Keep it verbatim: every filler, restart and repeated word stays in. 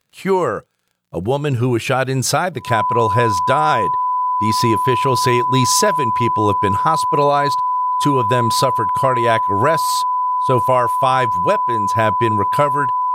cure. A woman who was shot inside the Capitol has died. D C officials say at least seven people have been hospitalized. Two of them suffered cardiac arrests. So far, five weapons have been recovered